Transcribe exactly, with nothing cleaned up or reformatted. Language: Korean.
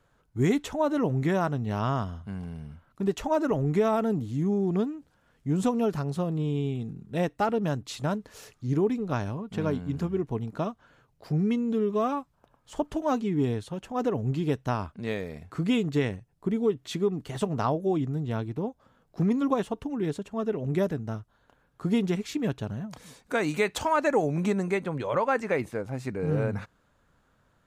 왜 청와대를 옮겨야 하느냐. 음. 근데 청와대를 옮겨야 하는 이유는 윤석열 당선인에 따르면 지난 일월인가요? 제가 음. 인터뷰를 보니까 국민들과 소통하기 위해서 청와대를 옮기겠다. 예. 그게 이제 그리고 지금 계속 나오고 있는 이야기도 국민들과의 소통을 위해서 청와대를 옮겨야 된다. 그게 이제 핵심이었잖아요. 그러니까 이게 청와대로 옮기는 게 좀 여러 가지가 있어요, 사실은. 음.